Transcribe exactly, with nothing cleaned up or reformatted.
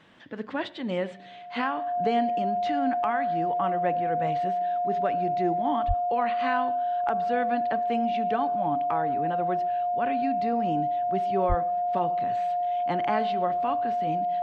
But the question is, how then in tune are you on a regular basis with what you do want, or how observant of things you don't want are you? In other words, what are you doing with your focus? And as you are focusing,